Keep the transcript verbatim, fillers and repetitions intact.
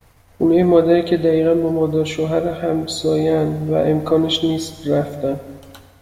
خونهی مادری که دقیقا با مادر شوهر همساین و امکانش نیست رفتم